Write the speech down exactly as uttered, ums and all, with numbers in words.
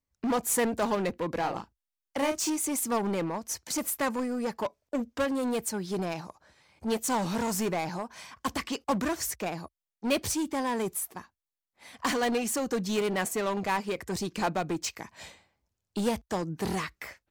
Moc jsem toho nepobrala. Radši si svou nemoc představuju jako úplně něco jiného. Něco hrozivého a taky obrovského. Nepřítele lidstva. Ale nejsou to díry na silonkách, jak to říká babička. Je to drak.